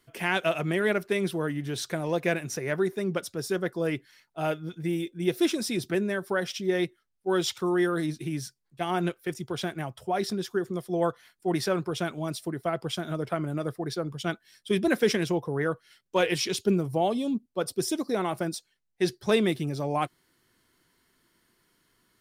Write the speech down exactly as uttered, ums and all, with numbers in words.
cat, a myriad of things where you just kind of look at it and say everything, but specifically uh, the, the efficiency has been there for S G A for his career. He's, he's gone fifty percent now twice in his career from the floor, forty-seven percent once, forty-five percent another time, and another forty-seven percent. So he's been efficient his whole career, but it's just been the volume, but specifically on offense, his playmaking is a lot